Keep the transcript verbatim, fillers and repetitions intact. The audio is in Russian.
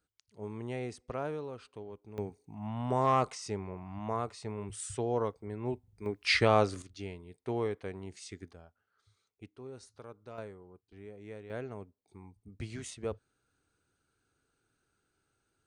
У меня есть правило, что вот, ну, максимум, максимум сорок минут, ну, час в день. И то это не всегда. И то я страдаю. Вот я, я реально вот м, бью себя